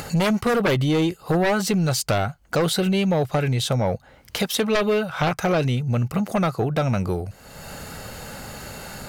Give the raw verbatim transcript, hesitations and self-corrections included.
नेमफोर बायदियै हौवा जिमनास्टा गावसोरनि मावफारिनि समाव खेबसेब्लाबो हा-थालानि मोनफ्रोम खनाखौ दांनांगौ।